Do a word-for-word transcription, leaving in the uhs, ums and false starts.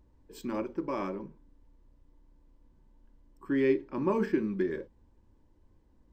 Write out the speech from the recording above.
It's not at the bottom. Create a motion bit.